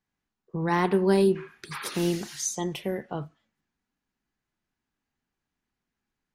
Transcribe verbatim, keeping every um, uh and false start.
Radway became a centre of